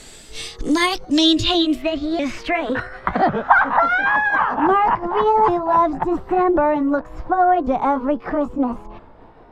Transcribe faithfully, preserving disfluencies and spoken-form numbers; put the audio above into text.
Mark maintains that he is straight. Mark really loves December and looks forward to every Christmas.